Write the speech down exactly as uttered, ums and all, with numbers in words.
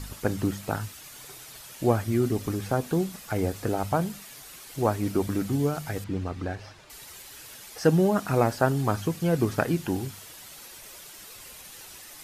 pendusta. Wahyu dua puluh satu ayat delapan, Wahyu dua puluh dua ayat lima belas. Semua alasan masuknya dosa itu